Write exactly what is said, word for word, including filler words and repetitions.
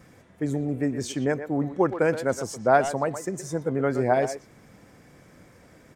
fez um investimento importante nessa cidade, são mais de cento e sessenta milhões de reais